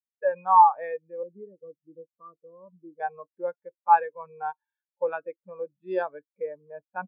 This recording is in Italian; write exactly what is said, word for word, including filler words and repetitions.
Eh, no, e devo dire che ho sviluppato hobby che hanno più a che fare con, con la tecnologia perché mi è sempre